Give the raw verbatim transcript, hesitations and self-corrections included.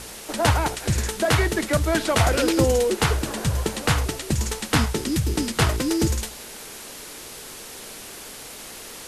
ده جدي كان بيشرب حرقتون.